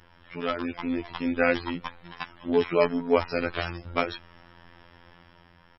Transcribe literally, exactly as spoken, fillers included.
sura ne cikin daji wasu abubuwa sadaka ne ba